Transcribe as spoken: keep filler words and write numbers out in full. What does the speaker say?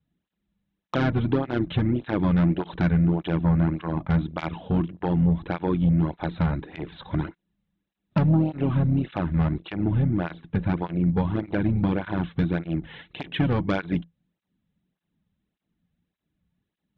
قدردانم که می توانم دختر نوجوانم را از برخورد با محتوایی ناپسند حفظ کنم. اما این را هم می فهمم که مهم است بتوانیم با هم در این باره حرف بزنیم که چرا بعضی